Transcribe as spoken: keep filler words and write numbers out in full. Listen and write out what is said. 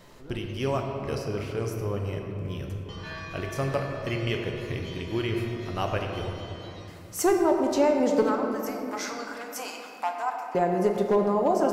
Предела для совершенствования нет. Александр Ребекка, Михаил Григорьев, Анапа, регион. Сегодня мы отмечаем Международный день пожилых людей. Подарки для людей преклонного возраста.